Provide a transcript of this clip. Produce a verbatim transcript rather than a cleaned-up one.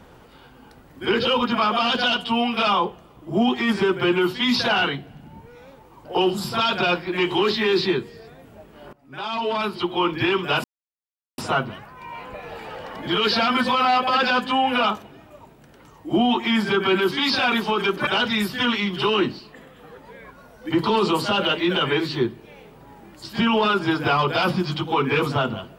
Ndechokuti baba achatunga who is a beneficiary of SADC negotiations now wants to condemn that SADC. Ndiloshamiswa na baba achatunga who is a beneficiary for the that he still enjoys because of SADC intervention, still wants the audacity to condemn SADC.